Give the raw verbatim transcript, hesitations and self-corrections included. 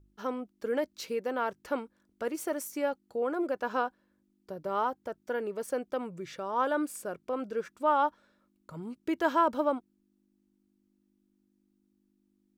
अहं तृणच्छेदनार्थं परिसरस्य कोणं गतः तदा तत्र निवसन्तं विशालं सर्पं दृष्ट्वा कम्पितः अभवम्।